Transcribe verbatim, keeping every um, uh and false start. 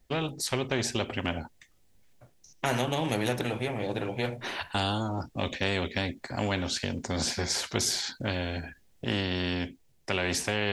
Solo, solo te viste la primera. Ah, no, no, me vi la trilogía, me vi la trilogía. Ah, ok, ok. Ah, bueno, sí, entonces, pues, eh, ¿y te la viste